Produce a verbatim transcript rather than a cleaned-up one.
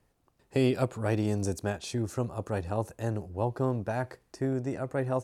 Hey Uprightians, it's Matt Shu from Upright Health, and welcome back to the Upright Health